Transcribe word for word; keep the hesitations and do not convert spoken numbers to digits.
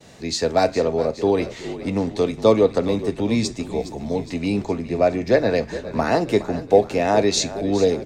riservati a lavoratori in un territorio altamente turistico, con molti vincoli di vario genere, ma anche con poche aree sicure